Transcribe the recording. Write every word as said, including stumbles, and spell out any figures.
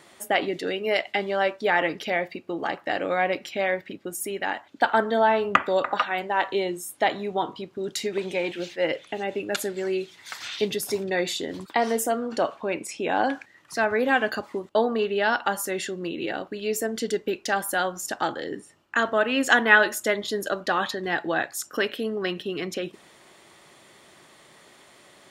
that you're doing it and you're like, yeah, I don't care if people like that, or I don't care if people see that. The underlying thought behind that is that you want people to engage with it, and I think that's a really interesting notion. And there's some dot points here. So I'll read out a couple. All media are social media. We use them to depict ourselves to others. Our bodies are now extensions of data networks, clicking, linking, and taking.